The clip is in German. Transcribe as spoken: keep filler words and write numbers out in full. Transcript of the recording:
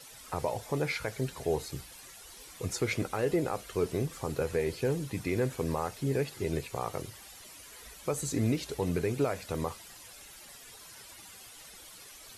aber auch von erschreckend großen. Und zwischen all den Abdrücken fand er welche, die denen von Maki recht ähnlich waren, was es ihm nicht unbedingt leichter macht.